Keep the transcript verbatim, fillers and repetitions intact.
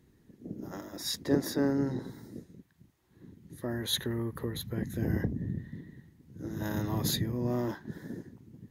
uh, Stinson fire screw, of course, back there, and then Osceola.